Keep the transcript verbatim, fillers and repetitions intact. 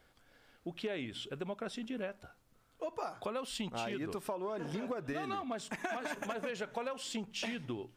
O que é isso? É democracia indireta. Opa! Qual é o sentido? Aí tu falou a língua dele. Não, não, mas, mas, mas veja, qual é o sentido